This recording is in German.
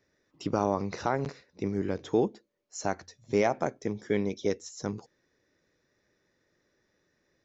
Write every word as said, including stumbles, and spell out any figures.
Die Bauern krank, die Müller tot, sagt wer backt dem König jetzt sein Brot?